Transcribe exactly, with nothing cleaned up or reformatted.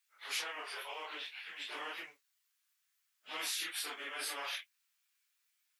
Sherman, você falou que filme de terror tem dois tipos também, mas eu acho